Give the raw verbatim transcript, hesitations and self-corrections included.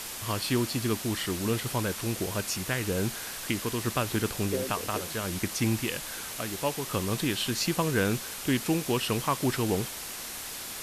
哈，《西游记》这个故事，无论是放在中国哈，几代人可以说都是伴随着童年长大的这样一个经典啊，也包括可能这也是西方人对中国神话故事文化